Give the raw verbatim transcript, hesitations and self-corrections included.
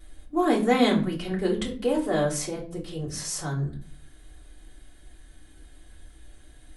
"Why, then we can go together," said the king's son.